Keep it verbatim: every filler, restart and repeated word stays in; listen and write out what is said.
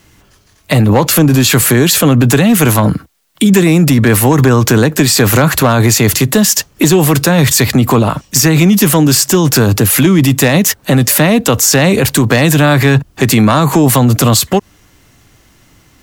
En wat vinden de chauffeurs van het bedrijf ervan? Iedereen die bijvoorbeeld elektrische vrachtwagens heeft getest, is overtuigd, zegt Nicolas. Zij genieten van de stilte, de fluiditeit en het feit dat zij ertoe bijdragen het imago van de transport